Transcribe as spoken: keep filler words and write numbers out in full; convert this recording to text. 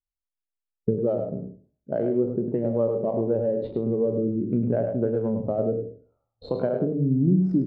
Exato. Aí você tem agora o Pablo Verrete, que é um jogador de, entre aspas, idade avançada. Só que cara tem um mix